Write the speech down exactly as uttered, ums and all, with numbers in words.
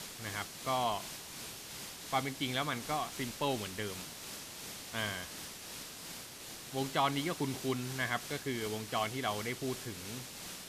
นะครับก็ความเป็นจริงแล้วมันก็ซิมเปิลเหมือนเดิมอ่าวงจรนี้ก็คุ้นๆนะครับก็คือวงจรที่เราได้พูดถึง